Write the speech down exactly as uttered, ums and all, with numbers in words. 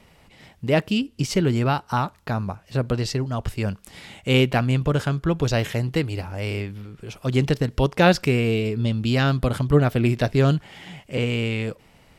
de aquí y se lo lleva a Canva. Esa puede ser una opción. Eh, también, por ejemplo, pues hay gente, mira, eh, oyentes del podcast que me envían, por ejemplo, una felicitación eh,